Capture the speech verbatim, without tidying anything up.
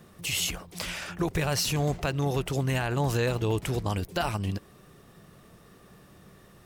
L'opération panneau retourné à l'envers, de retour dans le Tarn, une